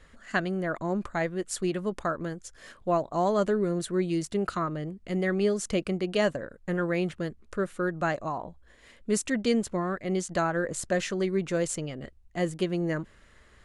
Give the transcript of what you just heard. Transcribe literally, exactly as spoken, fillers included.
having their own private suite of apartments, while all other rooms were used in common, and their meals taken together, an arrangement preferred by all. Mister Dinsmore and his daughter especially rejoicing in it, as giving them